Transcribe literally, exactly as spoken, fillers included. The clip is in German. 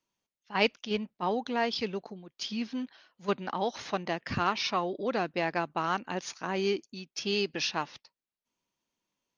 Weitgehend baugleiche Lokomotiven wurden auch von der Kaschau-Oderberger Bahn als Reihe I T beschafft.